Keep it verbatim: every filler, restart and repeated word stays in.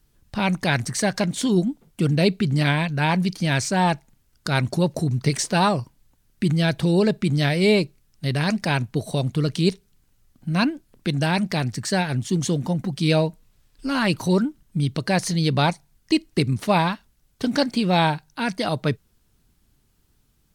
ผ่านการศึกษาขั้นสูงจนได้ปริญญาด้านวิทยาศาสตร์การควบคุมเท็กซ์ไทล์ปริญญาโทและปริญญาเอกในด้านการปกครองธุรกิจนั้นเป็นด้านการศึกษาอันสูงส่งของผู้เกี่ยวหลายคนมีประกาศนียบัตรติดเต็มฟ้าถึงขั้นที่ว่าอาจจะเอาไป